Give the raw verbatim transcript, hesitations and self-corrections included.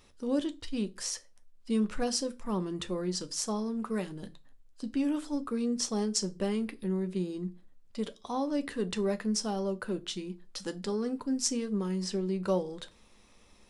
The wooded peaks, the impressive promontories of solemn granite, the beautiful green slants of bank and ravine did all they could to reconcile Okochee to the delinquency of miserly gold.